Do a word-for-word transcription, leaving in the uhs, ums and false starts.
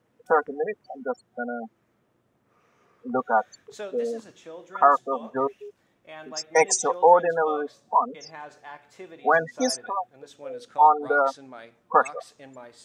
thirty minutes. I'm just gonna look at so the this is a children's book, Joe. And like extraordinary fun. It has activities when he's and this one is called on Rocks in My Rocks in My